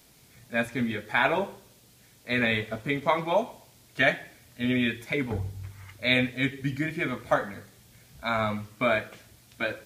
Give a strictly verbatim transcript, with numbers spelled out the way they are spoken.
And that's going to be a paddle and a, a ping pong ball, okay? And you're going to need a table. And it'd be good if you have a partner. Um, but, but